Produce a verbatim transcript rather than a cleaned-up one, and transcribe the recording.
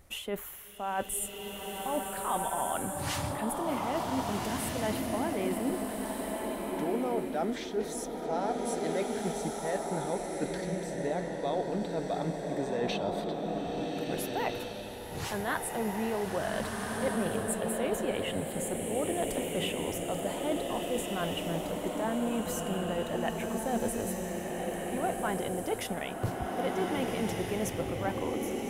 Schifffahrts... Oh, come on. Kannst du mir helfen und das vielleicht vorlesen? Donau-Dampfschifffahrts-Elektrizitäten-Hauptbetriebswerk-Bau Unterbeamtengesellschaft. Respect. And that's a real word. It means Association for Subordinate Officials of the Head Office Management of the Danube Steamboat Electrical Services. You won't find it in the dictionary, but it did make it into the Guinness Book of Records.